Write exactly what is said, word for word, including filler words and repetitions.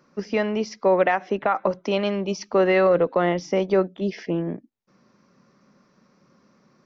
Su distribución discográfica obtienen disco de oro con el sello Geffen.